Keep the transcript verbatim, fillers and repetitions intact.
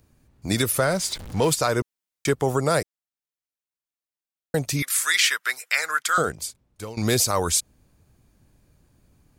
Need it fast? Most items ship overnight. Guaranteed free shipping and returns. Don't miss our